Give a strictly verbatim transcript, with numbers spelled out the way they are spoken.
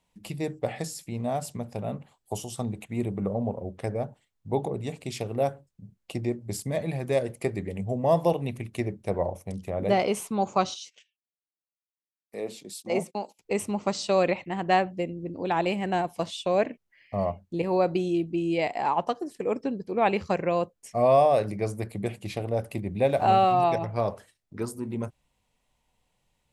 الكذب بحس في ناس مثلا خصوصا الكبير بالعمر أو كذا بقعد يحكي شغلات كذب بس ما إلها داعي تكذب، يعني هو ما ضرني في الكذب تبعه، فهمتي علي؟ ده اسمه فشر. إيش ده اسمه؟ اسمه اسمه فشار. احنا هذا بن بنقول عليه هنا فشار، آه اللي هو بي بي اعتقد في الاردن بتقولوا عليه خراط. آه اللي قصدك بيحكي شغلات كذب. لا لا أنا مش قصدي على اه هذا، قصدي اللي